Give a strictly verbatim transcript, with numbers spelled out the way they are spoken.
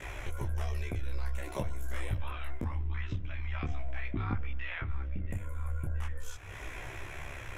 If a real nigga, then I can't call you fam. Broke bitch, play me out some paper, I be damn.